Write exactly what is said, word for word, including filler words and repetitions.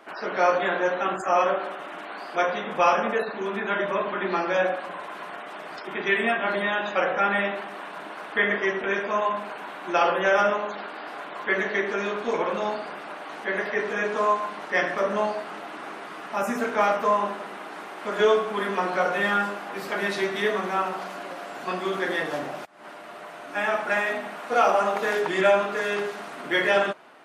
सरकार दी हदायतां अनुसार बाकी बारहवीं के स्कूल की साडी बहुत बड़ी मंग है कि जिहड़ियां साडीआं सड़कां ने पिंड खेतरे तो लाल बाजारा नूं, पिंड खेतरे तो धुरड़ नूं, पिंड खेतरे तो कैंपर नूं असीं सरकार तो प्रयोग पूरी मंग करते हैं कि साडियां छेती ये मंगां मंजूर करियां जाण। मैं अपने भरावां नूं ते वीरां नूं ते बेटियां नूं